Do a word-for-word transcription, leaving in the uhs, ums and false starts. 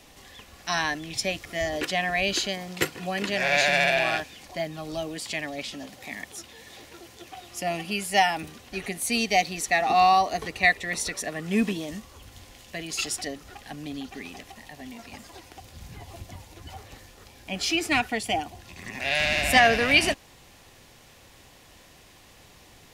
Um, you take the generation, one generation more than the lowest generation of the parents. So he's, um, you can see that he's got all of the characteristics of a Nubian, but he's just a, a mini breed of, of a Nubian. And she's not for sale. So the reason